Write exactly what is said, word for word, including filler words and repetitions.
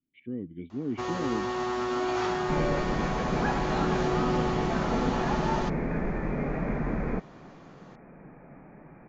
Strode, because Laurie Strode.